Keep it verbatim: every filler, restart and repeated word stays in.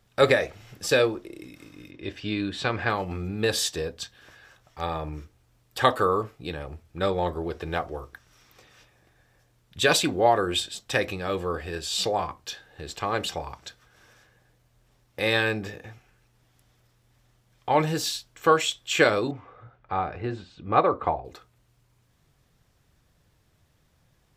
Okay, so if you somehow missed it, um, Tucker, you know, no longer with the network. Jesse Watters is taking over his slot, his time slot. And on his first show, uh, his mother called.